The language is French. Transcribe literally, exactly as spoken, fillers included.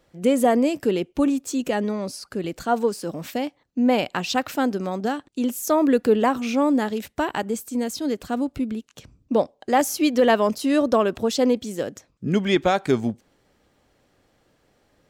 Des années que les politiques annoncent que les travaux seront faits, mais à chaque fin de mandat, il semble que l'argent n'arrive pas à destination des travaux publics. Bon, la suite de l'aventure dans le prochain épisode. N'oubliez pas que vous